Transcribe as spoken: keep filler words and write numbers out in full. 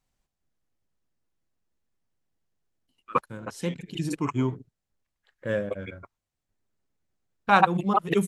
Bacana. Sempre quis ir pro Rio. É, cara, uma vez eu